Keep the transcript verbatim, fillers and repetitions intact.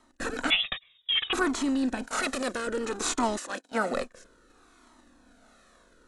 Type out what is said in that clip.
What do you mean by creeping about under the stalls like earwigs?